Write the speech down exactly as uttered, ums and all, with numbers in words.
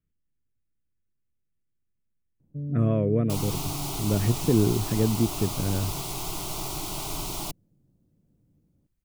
اه وانا برضه بحس الحاجات دي بتبقى